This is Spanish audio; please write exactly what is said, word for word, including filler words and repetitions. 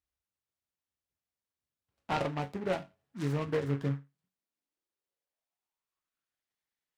Armatura. ¿Y de dónde? ¿De qué?